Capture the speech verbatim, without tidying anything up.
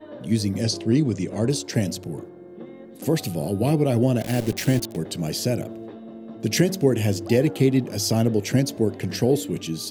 using S three with the Artist Transport. First of all, why would I want to add the transport to my setup? The transport has dedicated assignable transport control switches